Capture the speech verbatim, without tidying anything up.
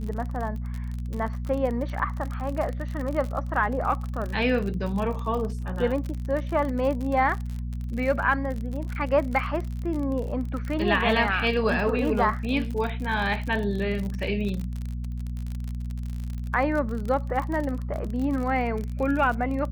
مثلا نفسيا مش احسن حاجه، السوشيال ميديا بتاثر عليه اكتر. ايوه بتدمره خالص. انا يا بنتي السوشيال ميديا بيبقى منزلين حاجات بحس ان انتوا فين يا العالم جماعه، حلو انتوا قوي ايه ده؟ ولطيف واحنا احنا اللي مكتئبين. ايوه بالظبط، احنا اللي مكتئبين و- وكله عمال